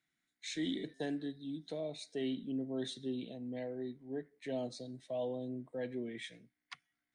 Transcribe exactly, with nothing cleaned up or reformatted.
She attended Utah State University and married Rick Johnson following graduation.